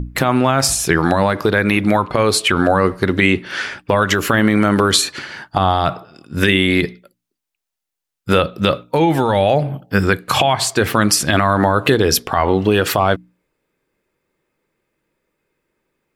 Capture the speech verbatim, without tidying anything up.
come less. You're more likely to need more posts. You're more likely to be larger framing members. Uh, the the the overall the cost difference in our market is probably a five.